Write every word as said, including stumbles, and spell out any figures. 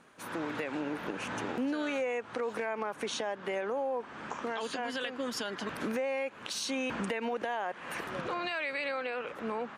De mult, nu știu. Nu e program afișat deloc. Autobuzele cum sunt? Vechi și demodat. Uneori e bine, uneori nu.